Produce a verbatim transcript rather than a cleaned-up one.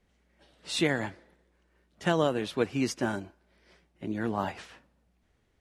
Share him. Tell others what he's done in your life.